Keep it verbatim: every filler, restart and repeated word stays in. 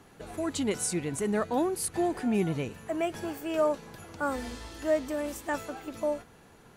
fortunate students in their own school community. It makes me feel um, good doing stuff for people.